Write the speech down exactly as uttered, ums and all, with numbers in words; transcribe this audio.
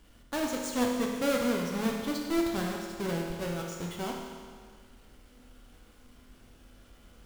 I was extracted four days and went just four times to the lake for a rusting shop.